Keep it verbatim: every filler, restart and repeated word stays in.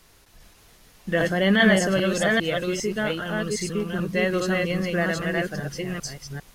Referent a la seva geografia física, el municipi conté dos ambients clarament diferenciats.